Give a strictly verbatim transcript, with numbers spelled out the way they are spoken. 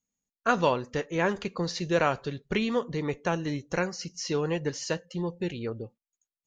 A volte è anche considerato il primo dei metalli di transizione del settimo periodo.